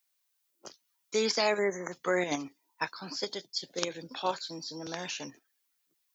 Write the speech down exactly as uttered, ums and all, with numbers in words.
These areas of the brain are considered to be of importance in immersion.